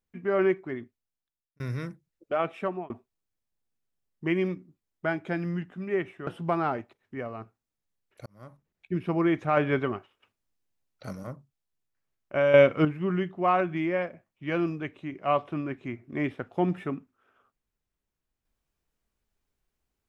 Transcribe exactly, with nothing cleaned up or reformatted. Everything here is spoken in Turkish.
bir örnek vereyim. Hı hı. Bir akşam on. Benim, ben kendi mülkümde yaşıyorum. Burası bana ait bir alan. Tamam. Kimse burayı taciz edemez. Tamam. Ee, özgürlük var diye yanındaki, altındaki neyse komşum